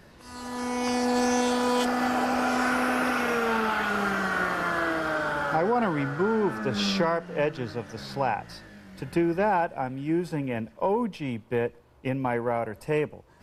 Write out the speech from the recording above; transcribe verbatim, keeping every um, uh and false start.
I want to remove the sharp edges of the slats. To do that, I'm using an O G bit in my router table.